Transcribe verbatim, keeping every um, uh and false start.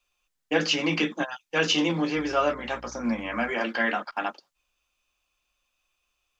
यार चीनी कितना है यार, चीनी मुझे भी ज्यादा मीठा पसंद नहीं है, मैं भी हल्का ही खाना पसंद।